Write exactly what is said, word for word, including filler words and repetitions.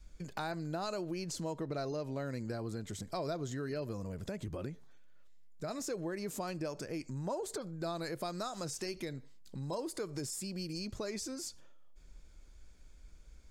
I'm not a weed smoker, but I love learning. That was interesting. Oh, that was Uriel Villanueva. Thank you, buddy. Donna said, where do you find Delta eight? Most of, Donna, if I'm not mistaken, most of the C B D places